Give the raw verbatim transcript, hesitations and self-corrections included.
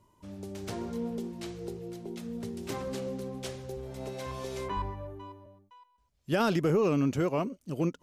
Ja, liebe Hörerinnen und Hörer, rund